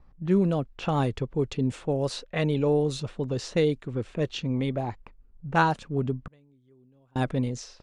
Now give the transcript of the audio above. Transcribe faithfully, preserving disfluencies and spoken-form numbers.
Do not try to put in force any laws for the sake of fetching me back. That would bring you no happiness.